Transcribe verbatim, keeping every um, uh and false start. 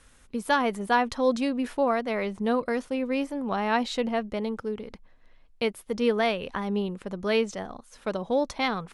Besides, as I've told you before, there is no earthly reason why I should have been included. It's the delay, I mean, for the Blaisdells, for the whole town,